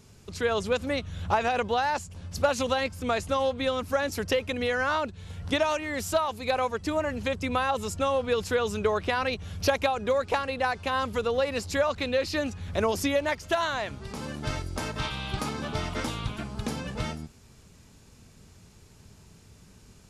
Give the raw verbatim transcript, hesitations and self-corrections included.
Trails with me. I've had a blast. Special thanks to my snowmobiling friends for taking me around. Get out here yourself. We got over two hundred fifty miles of snowmobile trails in Door County. Check out door county dot com for the latest trail conditions, and we'll see you next time.